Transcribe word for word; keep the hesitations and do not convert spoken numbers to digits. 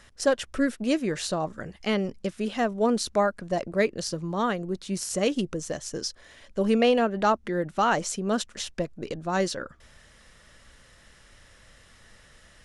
Such proof give your sovereign, and if he have one spark of that greatness of mind which you say he possesses, though he may not adopt your advice, he must respect the adviser.